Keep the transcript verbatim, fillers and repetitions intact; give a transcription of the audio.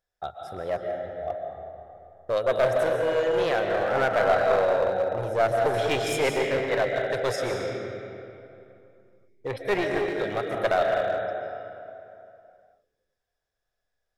あ、そのやつそう、だから普通にあの、あなたがこう、水遊びしてる時だったってほしい。でも一人ずつ待ってたら、